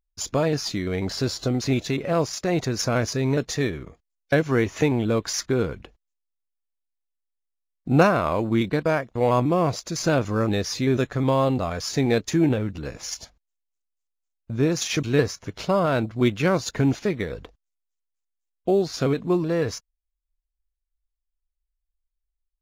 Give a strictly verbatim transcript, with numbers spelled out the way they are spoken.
Spy-issuing systems E T L status icing a two. Everything looks good. Now we get back to our master server and issue the command icing a two node list. This should list the client we just configured. Also it will list